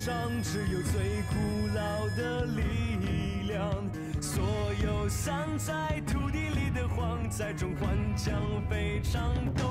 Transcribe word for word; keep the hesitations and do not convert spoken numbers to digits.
上只有最古老的力量，所有散在土地里的黄，在中环将非常都。